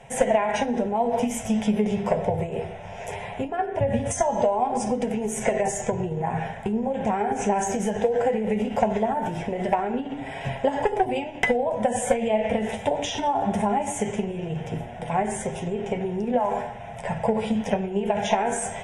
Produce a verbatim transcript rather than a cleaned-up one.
Se vračam domov tisti, ki veliko pove. Imam pravico do zgodovinskega spomina in morda, zlasti zato, ker je veliko mladih med vami, lahko povem to, da se je pred točno dvajsetimi leti, dvajset let je minilo, kako hitro mineva čas,